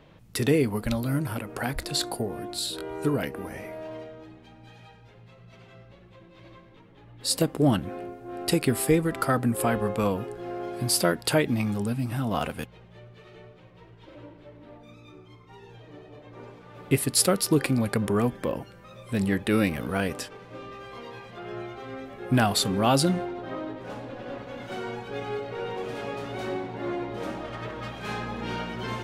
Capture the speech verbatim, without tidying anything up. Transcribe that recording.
Today we're going to learn how to practice chords the right way. Step one. Take your favorite carbon fiber bow and start tightening the living hell out of it. If it starts looking like a Baroque bow, then you're doing it right. Now some rosin,